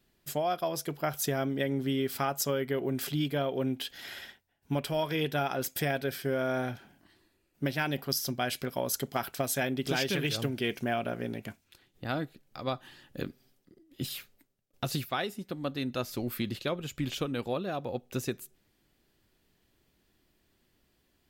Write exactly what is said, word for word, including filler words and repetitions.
vorher rausgebracht. Sie haben irgendwie Fahrzeuge und Flieger und Motorräder als Pferde für Mechanicus zum Beispiel rausgebracht, was ja in die das gleiche stimmt, Richtung ja. geht, mehr oder weniger. Ja, aber äh, ich, also ich weiß nicht, ob man denen das so viel, ich glaube, das spielt schon eine Rolle, aber ob das jetzt